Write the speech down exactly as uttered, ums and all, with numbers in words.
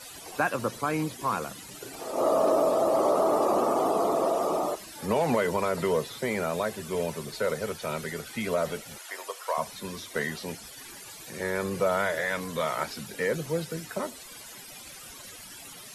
that of the plane's pilot. Normally, when I do a scene, I like to go onto the set ahead of time to get a feel of it, and feel the props and the space, and and uh, and uh, I said, Ed, where's the cut?